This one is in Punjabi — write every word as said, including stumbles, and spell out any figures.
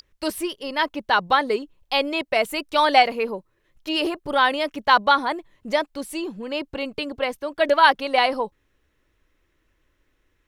ਤੁਸੀਂ ਇਨ੍ਹਾਂ ਕਿਤਾਬਾਂ ਲਈ ਇੰਨੇ ਪੈਸੇ ਕਿਉਂ ਲੈ ਰਹੇ ਹੋ? ਕੀ ਇਹ ਪੁਰਾਣੀਆਂ ਕਿਤਾਬਾਂ ਹਨ ਜਾਂ ਤੁਸੀਂ ਹੁਣੇ ਪ੍ਰਿੰਟਿੰਗ ਪ੍ਰੈਸ ਤੋਂ ਕਢਵਾ ਕੇ ਲਿਆਏ ਹੋ?